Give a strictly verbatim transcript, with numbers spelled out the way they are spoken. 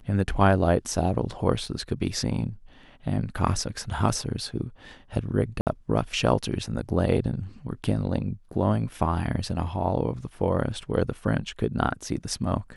In the twilight, saddled horses could be seen, and Cossacks and hussars who had rigged up rough shelters in the glade and were kindling glowing fires in a hollow of the forest where the French could not see the smoke.